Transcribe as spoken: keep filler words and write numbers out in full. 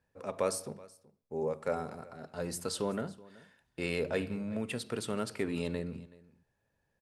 a Pasto o acá a, a esta zona, eh, hay muchas personas que vienen